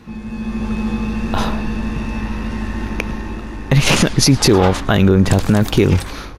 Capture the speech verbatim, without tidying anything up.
Anything I see two of, I'm going to have to now kill.